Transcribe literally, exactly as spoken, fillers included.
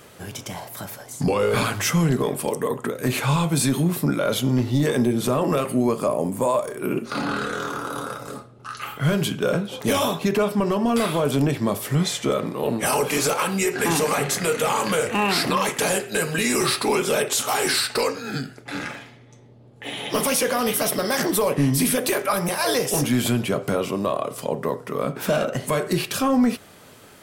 Bitte, Frau Voss. Moja, Entschuldigung, Frau Doktor. Ich habe Sie rufen lassen hier in den Saunaruheraum, weil... Hören Sie das? Ja. Hier darf man normalerweise nicht mal flüstern und... Ja, und diese angeblich so reizende Dame schnarcht da hinten im Liegestuhl seit zwei Stunden. Man weiß ja gar nicht, was man machen soll. Mhm. Sie verdirbt einem ja alles. Und Sie sind ja Personal, Frau Doktor. Weil ich traue mich...